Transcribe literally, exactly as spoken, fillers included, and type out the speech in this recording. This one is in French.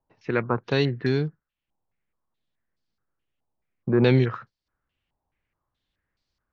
C'est la bataille de, de Namur.